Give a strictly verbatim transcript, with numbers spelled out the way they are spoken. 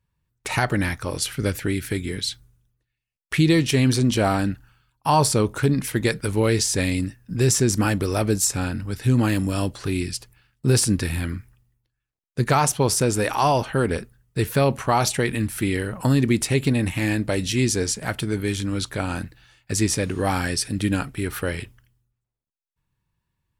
tabernacles for the three figures. Peter, James, and John also couldn't forget the voice saying, "This is my beloved Son, with whom I am well pleased. Listen to him." The gospel says they all heard it. They fell prostrate in fear, only to be taken in hand by Jesus after the vision was gone, as he said, "Rise and do not be afraid."